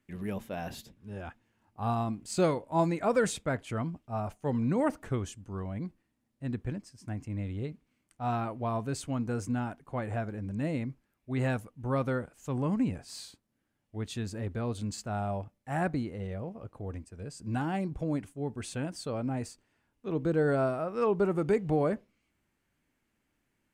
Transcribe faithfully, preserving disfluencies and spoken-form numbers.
real fast. Yeah. Um, so on the other spectrum, uh, from North Coast Brewing, Independence, it's nineteen eighty-eight. Uh, while this one does not quite have it in the name, we have Brother Thelonious, which is a Belgian-style Abbey Ale, according to this, nine point four percent. So a nice little bitter, uh, a little bit of a big boy.